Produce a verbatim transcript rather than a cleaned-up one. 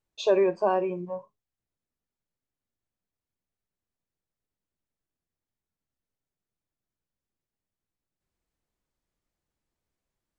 Şarıyor tarihinde.